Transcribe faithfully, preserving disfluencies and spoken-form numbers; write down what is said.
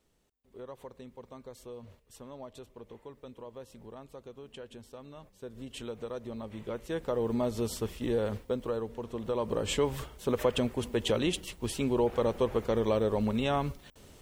Era foarte important ca să semnăm acest protocol pentru a avea siguranța că tot ceea ce înseamnă serviciile de radionavigație, care urmează să fie pentru aeroportul de la Brașov, să le facem cu specialiști, cu singurul operator pe care îl are România.